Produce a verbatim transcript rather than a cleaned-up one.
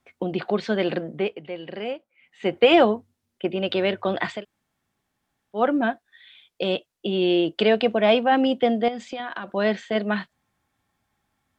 un discurso del, de, del reseteo que tiene que ver con hacer forma, eh, y creo que por ahí va mi tendencia a poder ser más